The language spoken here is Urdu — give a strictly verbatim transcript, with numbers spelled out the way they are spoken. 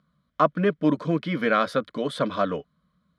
اپنے پرکھوں کی وراثت کو سنبھالو۔